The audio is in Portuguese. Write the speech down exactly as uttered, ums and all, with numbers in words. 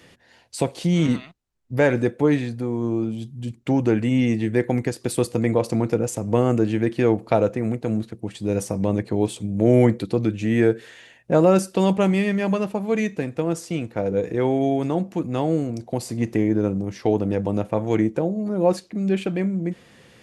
Só que, Uhum. velho, depois de, do, de, de tudo ali, de ver como que as pessoas também gostam muito dessa banda, de ver que eu, cara, tenho muita música curtida dessa banda que eu ouço muito, todo dia, ela se tornou pra mim a minha banda favorita. Então, assim, cara, eu não, pu- não consegui ter ido no show da minha banda favorita, é um negócio que me deixa bem, bem